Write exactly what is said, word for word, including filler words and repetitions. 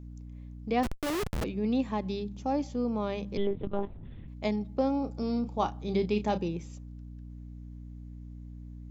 Their followers were Yuni Hadi, Choy Su Moi Elizabeth, and Png Eng Huat in the database.